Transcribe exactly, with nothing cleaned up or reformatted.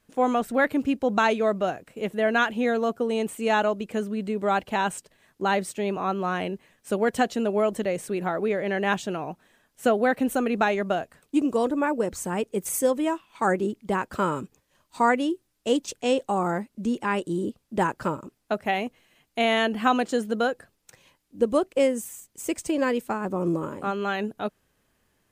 foremost, where can people buy your book if they're not here locally in Seattle, because we do broadcast live stream online. So we're touching the world today, sweetheart. We are international. So where can somebody buy your book? You can go to my website. It's sylvia hardy dot com. Hardy, H A R D I E dot com. Okay. And how much is the book? The book is sixteen ninety-five online. Online. Okay.